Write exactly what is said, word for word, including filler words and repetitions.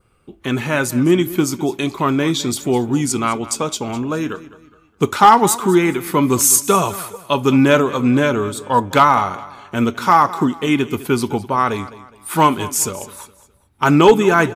and has many physical incarnations for a reason I will touch on later. The Ka was created from the stuff of the netter of netters, or God, and the Ka created the physical body from itself. I know the idea